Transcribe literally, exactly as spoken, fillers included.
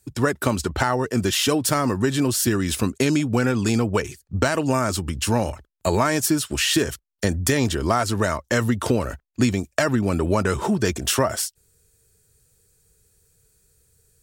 threat comes to power in the Showtime original series from Emmy winner Lena Waithe. Battle lines will be drawn, alliances will shift, and danger lies around every corner, leaving everyone to wonder who they can trust.